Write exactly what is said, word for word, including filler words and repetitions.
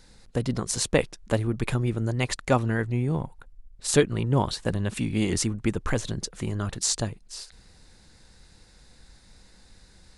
They did not suspect that he would become even the next governor of New York. Certainly not that in a few years he would be the President of the United States.